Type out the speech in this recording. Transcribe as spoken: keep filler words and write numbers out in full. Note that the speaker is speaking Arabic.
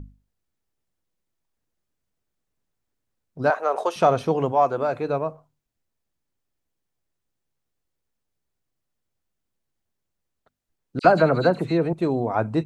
لا احنا هنخش على شغل بعض بقى كده بقى. لا ده انا بدأت فيه يا بنتي وعديت